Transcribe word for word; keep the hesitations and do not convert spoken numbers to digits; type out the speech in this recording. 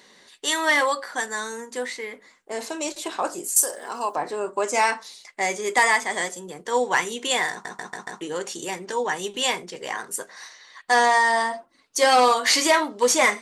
因为我可能就是呃分别去好几次，然后把这个国家呃这些大大小小的景点都玩一遍，旅游体验都玩一遍这个样子。呃，就时间不限，